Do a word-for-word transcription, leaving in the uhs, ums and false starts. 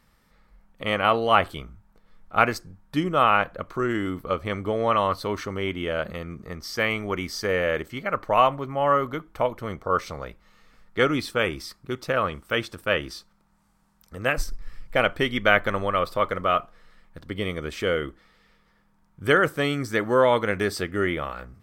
And I like him. I just do not approve of him going on social media and, and saying what he said. If you got a problem with Mauro, go talk to him personally. Go to his face. Go tell him face to face. And that's kind of piggybacking on what I was talking about at the beginning of the show. There are things that we're all going to disagree on.